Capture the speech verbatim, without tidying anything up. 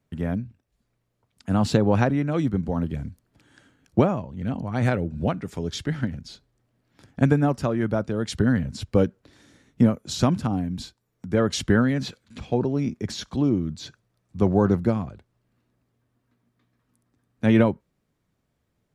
again. And I'll say, well, how do you know you've been born again? Well, you know, I had a wonderful experience. And then they'll tell you about their experience. But, you know, sometimes their experience totally excludes the Word of God. Now, you know,